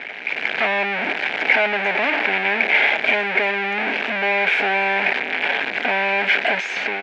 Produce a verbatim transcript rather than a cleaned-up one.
um, kind of the back burner and going more for of a